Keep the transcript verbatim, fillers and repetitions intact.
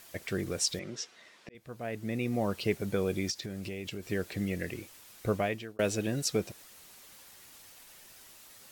directory listings, they provide many more capabilities to engage with your community. Provide your residents with